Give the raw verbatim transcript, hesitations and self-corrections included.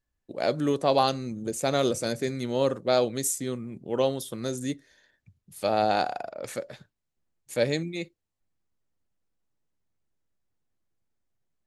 وقبله طبعا بسنة ولا سنتين نيمار بقى وميسي وراموس والناس دي. ف... ف... فاهمني.